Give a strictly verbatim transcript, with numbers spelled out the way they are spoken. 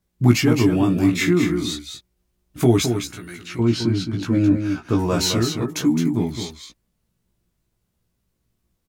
whichever one they choose. Force them to make choices between the lesser of two evils.